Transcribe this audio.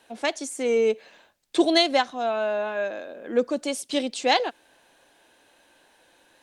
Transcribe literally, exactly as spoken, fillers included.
En fait, il s'est tourné vers, heu, le côté spirituel